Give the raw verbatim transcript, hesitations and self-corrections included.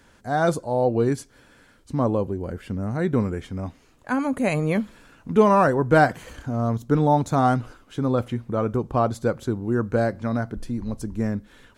As always, it's my lovely wife, Chanel. How you doing today, Chanel? I'm okay, and you? I'm doing all right. We're back. Um, it's been a long time. Shouldn't have left you without a dope pod to step to, but we are back. Jon Appetit once again